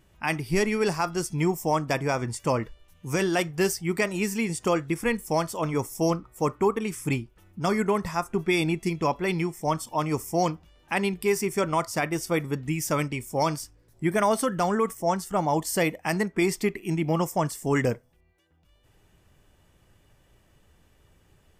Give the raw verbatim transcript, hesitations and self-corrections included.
And here you will have this new font that you have installed. Well, like this, you can easily install different fonts on your phone for totally free. Now you don't have to pay anything to apply new fonts on your phone. And in case if you're not satisfied with these seventy fonts, you can also download fonts from outside and then paste it in the monofonts folder.